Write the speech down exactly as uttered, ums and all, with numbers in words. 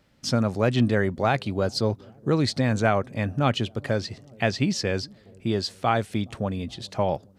son of legendary Blackie Wetzel, really stands out, and not just because, as he says, he is five feet twenty inches tall.